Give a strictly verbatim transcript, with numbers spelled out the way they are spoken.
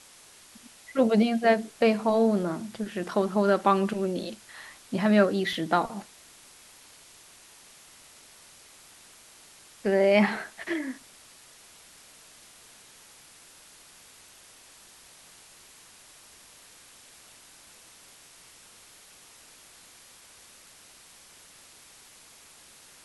说不定在背后呢，就是偷偷的帮助你，你还没有意识到。对呀，